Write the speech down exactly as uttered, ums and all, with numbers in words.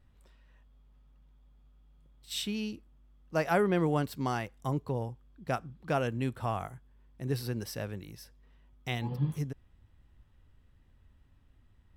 she, like, I remember once my uncle got got a new car, and this was in the seventies, and mm-hmm.